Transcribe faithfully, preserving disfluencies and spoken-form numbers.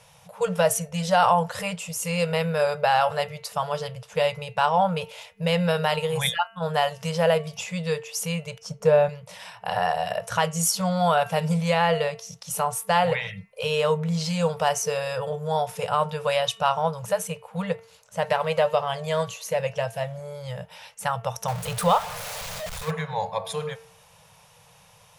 Cool, bah, c'est déjà ancré, tu sais, même, euh, bah, on habite, enfin, moi, j'habite plus avec mes parents, mais même euh, malgré ça, Oui, on a déjà l'habitude, tu sais, des petites euh, euh, traditions euh, familiales euh, qui, qui s'installent. oui, Et obligé, on passe, euh, au moins, on fait un, deux voyages par an, donc ça, c'est cool. Ça permet d'avoir un lien, tu sais, avec la famille, euh, c'est important. Et toi? absolument, absolument.